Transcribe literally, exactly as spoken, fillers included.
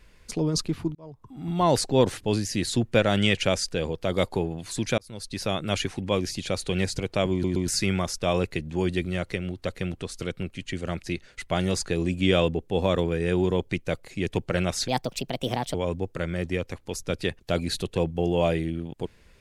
slovenský futbal? Mal skôr v pozícii supera, nie častého, tak ako v súčasnosti sa naši futbalisti často nestretávajú s ním a stále, keď dôjde k nejakému takémuto stretnutí, či v rámci španielskej ligy alebo pohárovej Európy, tak je to pre nás sviatok, či pre tých hráčov alebo pre médiá, tak v podstate takisto to bolo aj po